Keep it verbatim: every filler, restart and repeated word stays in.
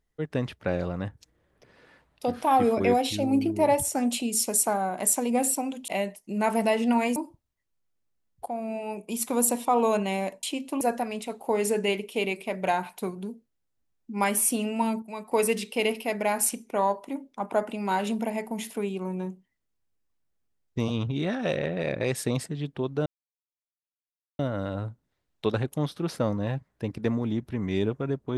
importante pra ela, né? Que, f- Total, que eu, foi eu o que achei muito o. interessante isso, essa, essa ligação do. É, na verdade, não é com isso que você falou, né? Título, exatamente a coisa dele querer quebrar tudo, mas sim uma, uma coisa de querer quebrar a si próprio, a própria imagem para reconstruí-la, né? Sim, e é, é a essência de toda, toda reconstrução, né? Tem que demolir primeiro para depois